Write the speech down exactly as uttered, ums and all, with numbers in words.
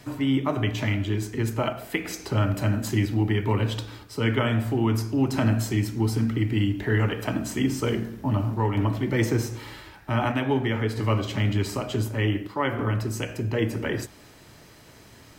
The other big changes is that fixed term tenancies will be abolished. So going forwards, all tenancies will simply be periodic tenancies, so on a rolling monthly basis. Uh, and there will be a host of other changes, such as a private rented sector database.